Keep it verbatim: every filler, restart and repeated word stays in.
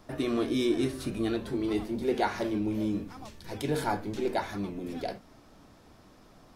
Temo e is taking another two minutes in like a honeymooning. I get a hat in like a honeymooning.